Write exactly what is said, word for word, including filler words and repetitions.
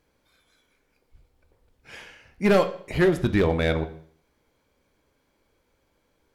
You know, here's the deal, man.